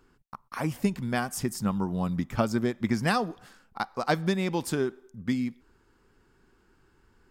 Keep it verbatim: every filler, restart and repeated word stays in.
I think Matt's hits number one because of it. Because now I, I've been able to be